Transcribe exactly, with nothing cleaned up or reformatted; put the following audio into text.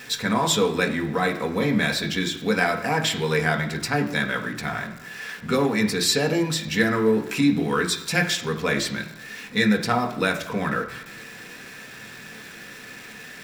This can also let you write away messages without actually having to type them every time. Go into Settings, General, Keyboards, Text Replacement. In the top left corner,